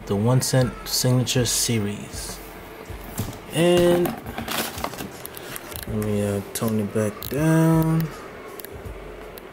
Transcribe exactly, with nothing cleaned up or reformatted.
the one cent signature series. And let me uh, tone it back down.